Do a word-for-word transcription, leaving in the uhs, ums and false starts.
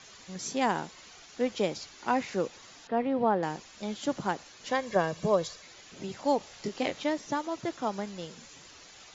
Sia, Burgess, Ashok, Kariwala, and Subhat Chandra Bose. We hope to capture some of the common names.